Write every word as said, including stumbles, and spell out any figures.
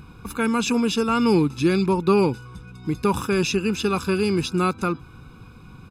דווקא עם משהו משלנו, ג'ן בורדו, מתוך שירים של אחרים משנת